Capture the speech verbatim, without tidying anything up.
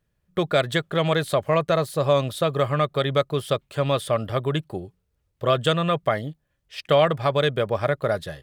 କାର୍ଯ୍ୟକ୍ରମରେ ସଫଳତାର ସହ ଅଂଶଗ୍ରହଣ କରିବାକୁ ସକ୍ଷମ ଷଣ୍ଢଗୁଡ଼ିକୁ ପ୍ରଜନନ ପାଇଁ ଷ୍ଟଡ୍ ଭାବରେ ବ୍ୟବହାର କରାଯାଏ ।